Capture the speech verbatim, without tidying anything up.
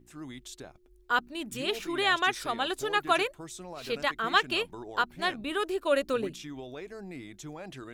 আপনি যে সুরে আমার সমালোচনা করেন সেটা আমাকে আপনার বিরোধী করে তোলে।